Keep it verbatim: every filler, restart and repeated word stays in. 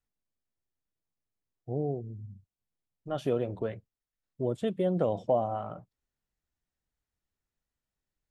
哦，那是有点贵。我这边的话，